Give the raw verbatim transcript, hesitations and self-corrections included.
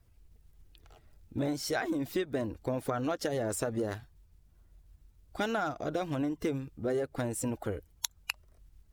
Menhyia ahemfi ben konfa nocha ya sabia. Kwana oda honentem bɛyɛ kwansin kor.